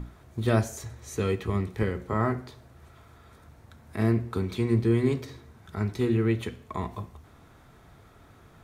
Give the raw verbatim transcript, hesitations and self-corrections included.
just so it won't tear apart, and continue doing it until you reach uh,